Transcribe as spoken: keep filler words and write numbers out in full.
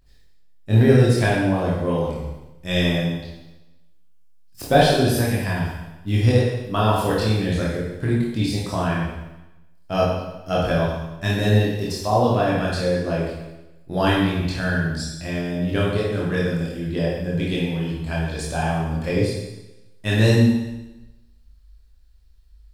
And really, it's kind of more like rolling. And especially the second half, you hit mile fourteen, there's like a pretty decent climb up uphill. And then it, it's followed by a bunch of like winding turns, and you don't get the rhythm that you get in the beginning where you can kind of just dial in the pace. And then